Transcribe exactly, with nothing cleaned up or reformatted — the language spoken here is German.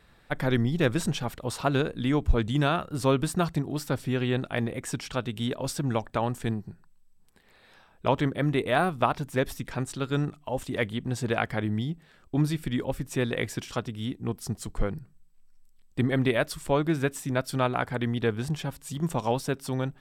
Akademie der Wissenschaft aus Halle, Leopoldina, soll bis nach den Osterferien eine Exit-Strategie aus dem Lockdown finden. Laut dem M D R wartet selbst die Kanzlerin auf die Ergebnisse der Akademie, um sie für die offizielle Exit-Strategie nutzen zu können. Dem M D R zufolge setzt die Nationale Akademie der Wissenschaft sieben Voraussetzungen